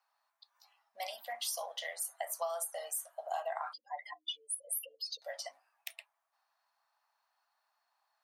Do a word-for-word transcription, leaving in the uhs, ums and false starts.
Many French soldiers, as well as those of other occupied countries, escaped to Britain.